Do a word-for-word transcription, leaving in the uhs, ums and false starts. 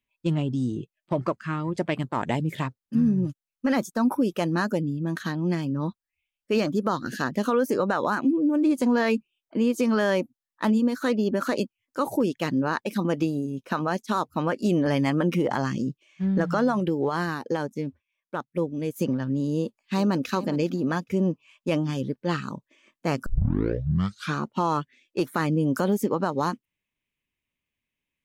ยังไงดีผมกับเขาจะไปกันต่อได้ไหมครับอืมมันอาจจะต้องคุยกันมากกว่านี้บางครั้งนายเนาะคืออย่างที่บอกอะค่ะถ้าเขารู้สึกว่าแบบว่านู่นดีจังเลยอันนี้จริงเลยอันนี้ไม่ค่อยดีไม่ค่อยก็คุยกันว่าไอ้คำว่าดีคำว่าชอบคำว่าอินอะไรนั้นมันคืออะไรแล้วก็ลองดูว่าเราจะปรับปรุงในสิ่งเหล่านี้ให้มันเข้ากันได้ดีมากขึ้นยังไงหรือเปล่าแต่นะคะพออีกฝ่ายหนึ่งก็รู้สึกว่าแบบว่า